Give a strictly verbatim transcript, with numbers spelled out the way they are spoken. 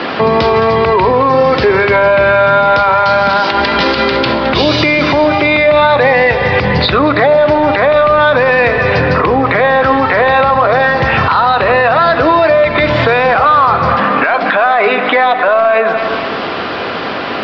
उठ गया टूटी फूटी यारे झूठे मूठे वाले रूठे रूठे लम्हे आधे अधूरे किस्से हाँ रखा ही क्या था इस